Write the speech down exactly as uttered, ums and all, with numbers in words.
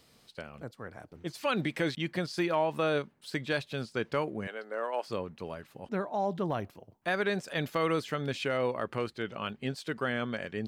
down. That's where it happens. It's fun because you can see all the suggestions that don't win, and they're also delightful. They're all delightful. Evidence and photos from the show are posted on Instagram at